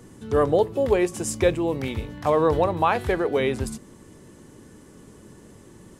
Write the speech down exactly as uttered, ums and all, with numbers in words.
There are multiple ways to schedule a meeting. However, one of my favorite ways is to